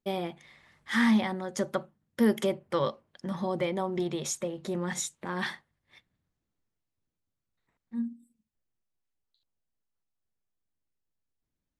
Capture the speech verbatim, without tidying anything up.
で、はい、あの、ちょっとプーケットの方でのんびりしていきました。うん。